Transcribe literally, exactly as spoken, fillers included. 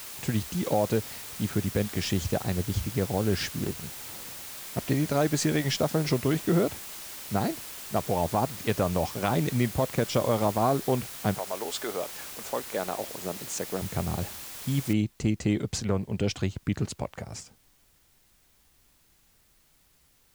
natürlich die Orte, die für die Bandgeschichte eine wichtige Rolle spielten. Habt ihr die drei bisherigen Staffeln schon durchgehört? Nein? Na, worauf wartet ihr dann noch? Rein in den Podcatcher eurer Wahl und einfach mal losgehört. Und folgt gerne auch unserem Instagram-Kanal I W T T Y Beatles Podcast.